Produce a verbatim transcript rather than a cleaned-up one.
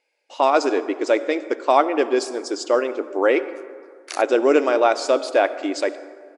positive, because I think the cognitive dissonance is starting to break. As I wrote in my last Substack piece, I